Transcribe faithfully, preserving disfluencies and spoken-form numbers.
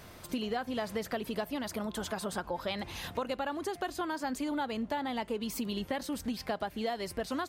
hostilidad y las descalificaciones que en muchos casos acogen, porque para muchas personas han sido una ventana en la que visibilizar sus discapacidades, personas